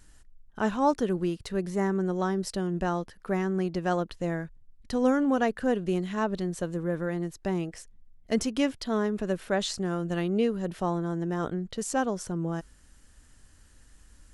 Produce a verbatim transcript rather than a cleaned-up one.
I halted a week to examine the limestone belt grandly developed there, to learn what I could of the inhabitants of the river and its banks, and to give time for the fresh snow that I knew had fallen on the mountain to settle somewhat.